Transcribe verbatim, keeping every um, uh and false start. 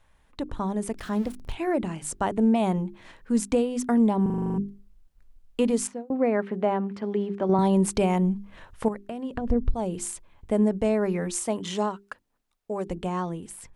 looked upon as a kind of paradise by the men whose days are numbered. It is so rare for them to leave the lion's den for any other place than the barriers Saint Jacques or the galleys.